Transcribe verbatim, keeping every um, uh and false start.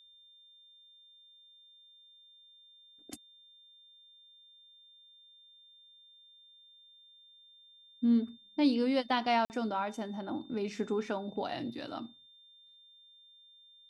嗯，那一个月大概要挣多少钱才能维持住生活呀？你觉得？